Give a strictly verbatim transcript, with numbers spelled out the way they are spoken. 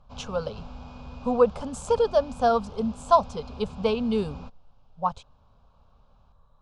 naturally, who would consider themselves insulted if they knew what